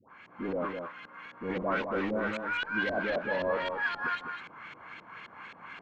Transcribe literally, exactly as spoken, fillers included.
You know, anybody say no, you got that dog.